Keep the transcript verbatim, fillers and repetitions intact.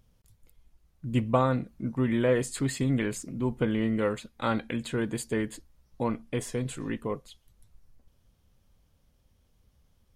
The band released two singles, "Doppelgangers" and "Altered States", on Century Records.